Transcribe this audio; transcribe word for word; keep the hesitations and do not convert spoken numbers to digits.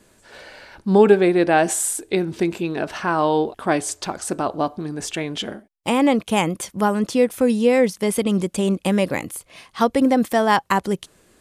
motivated us in thinking of how Christ talks about welcoming the stranger. Anne and Kent volunteered for years visiting detained immigrants, helping them fill out applications.